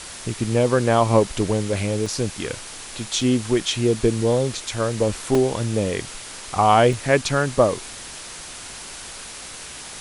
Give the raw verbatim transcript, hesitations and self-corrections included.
He could never now hope to win the hand of Cynthia, to achieve which he had been willing to turn both fool and knave. Aye, had turned both.